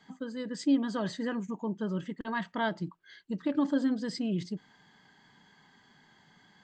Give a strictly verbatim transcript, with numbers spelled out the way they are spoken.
a fazer assim, mas olha, se fizermos no computador fica mais prático. E porquê é que não fazemos assim isto?